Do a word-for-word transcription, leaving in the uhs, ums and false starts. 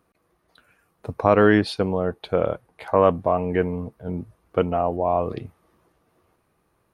The pottery is similar to Kalibangan and Banawali.